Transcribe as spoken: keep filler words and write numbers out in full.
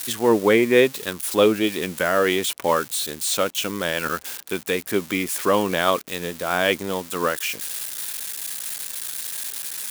These were weighted and floated in various parts in such a manner that they could be thrown out in a diagonal direction.